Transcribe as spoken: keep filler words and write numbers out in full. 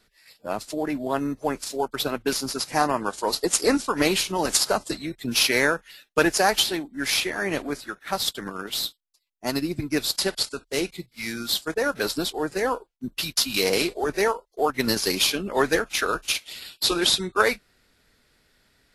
forty-one point four percent of businesses count on referrals. It's informational. It's stuff that you can share, but it's actually, you're sharing it with your customers, and it even gives tips that they could use for their business or their P T A or their organization or their church. So there's some great